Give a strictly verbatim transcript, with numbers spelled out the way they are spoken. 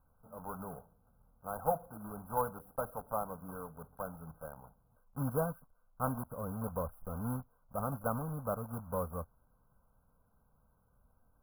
of renewal. And I hope that you enjoy this special time of year with friends and family. این جشن هم یک آیین باستانی و هم زمانی برای بازار